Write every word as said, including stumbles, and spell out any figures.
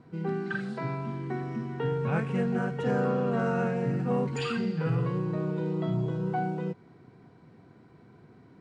I cannot tell, I hope she knows.